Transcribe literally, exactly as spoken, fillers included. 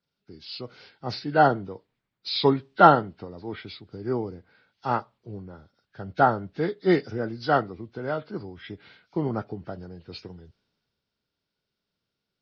spesso, affidando soltanto la voce superiore a una cantante e realizzando tutte le altre voci con un accompagnamento strumentale.